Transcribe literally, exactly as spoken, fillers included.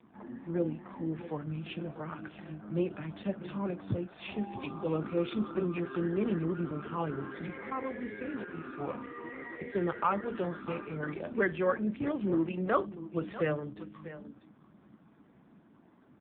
really cool formation of rocks made by tectonic plates shifting. The location's been used in many movies in Hollywood, so you've probably seen it before. It's in the Agua Dulce area, where Jordan Peele's movie Nope was filmed.